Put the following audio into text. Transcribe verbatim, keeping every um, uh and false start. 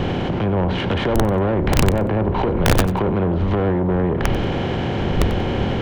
you know, a shovel and a rake. We had to have equipment, and equipment was very, very expensive.